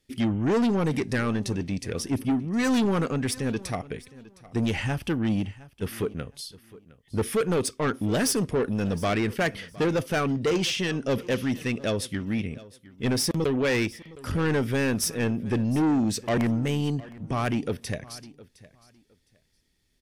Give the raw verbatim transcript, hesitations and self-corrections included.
If you really want to get down into the details, if you really want to understand a topic, then you have to read the footnotes. The footnotes aren't less important than the body. In fact, they're the foundation of everything else you're reading. In a similar way, current events and the news are your main body of text.